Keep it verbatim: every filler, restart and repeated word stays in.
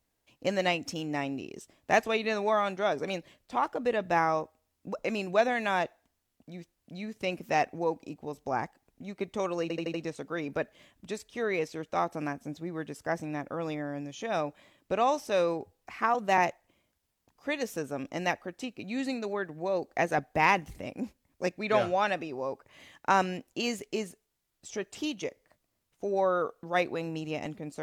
in the nineteen nineties. That's why you did the war on drugs. I mean, talk a bit about, I mean, whether or not you you think that woke equals black. You could totally disagree, but just curious your thoughts on that since we were discussing that earlier in the show, but also how that criticism and that critique, using the word woke as a bad thing, like we don't yeah. want to be woke, um, is is strategic for right-wing media and conservative